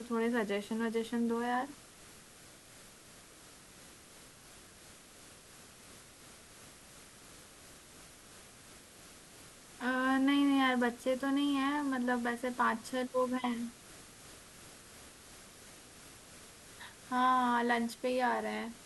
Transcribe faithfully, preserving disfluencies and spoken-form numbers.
थोड़े सजेशन वजेशन दो यार। आ, नहीं नहीं यार, बच्चे तो नहीं है, मतलब वैसे पाँच छह लोग हैं। हाँ, लंच पे ही आ रहे हैं।